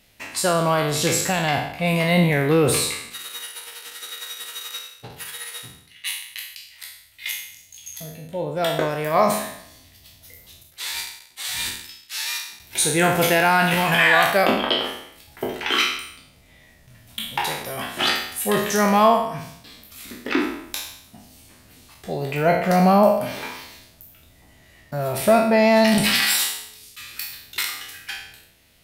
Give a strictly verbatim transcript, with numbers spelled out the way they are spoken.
solenoid is just kind of hanging in here loose. I can pull the valve body off. So if you don't put that on, you won't have a lockup. Take the fourth drum out. Pull the direct drum out. Uh, front band.